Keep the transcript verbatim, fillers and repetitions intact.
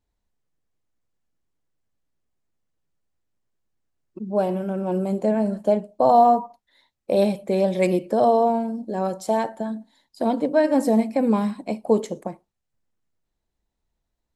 Bueno, normalmente me gusta el pop, este, el reggaetón, la bachata. Son el tipo de canciones que más escucho, pues.